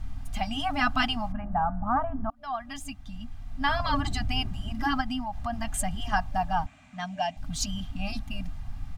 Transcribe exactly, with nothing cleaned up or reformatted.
ಸ್ಥಳೀಯ ವ್ಯಾಪಾರಿ ಒಬ್ಬರಿಂದ ಭಾರಿ ದೊಡ್ಡ ಆರ್ಡರ್ ಸಿಕ್ಕಿ ನಾವ್ ಅವ್ರ ಜೊತೆ ದೀರ್ಘಾವಧಿ ಒಪ್ಪಂದಕ್ಕೆ ಸಹಿ ಹಾಕಿದಾಗ ನಮ್ಗಾದ ಖುಷಿ ಹೇಳ್ತೀರ್.